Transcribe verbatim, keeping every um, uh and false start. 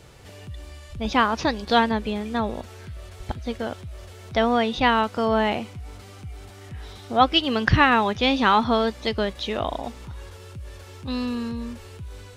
等一下，趁你坐在那边，那我把这个，等我一下、哦，各位，我要给你们看，我今天想要喝这个酒，嗯。